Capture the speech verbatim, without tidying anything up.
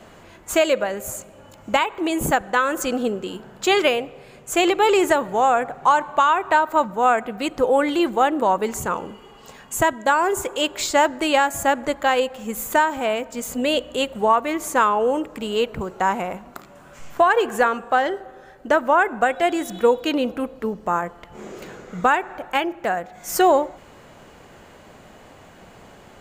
Syllables, that means sabdans in Hindi. Children, syllable is a word or part of a word with only one vowel sound. शब्दांश एक शब्द या शब्द का एक हिस्सा है जिसमें एक वॉवेल साउंड क्रिएट होता है. For example, the word butter is broken into two part, but and टर. सो